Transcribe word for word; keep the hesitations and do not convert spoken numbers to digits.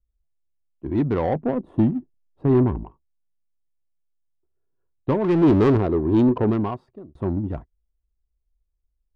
Du är bra på att sy, säger mamma. Dagen innan Halloween kommer masken som Jack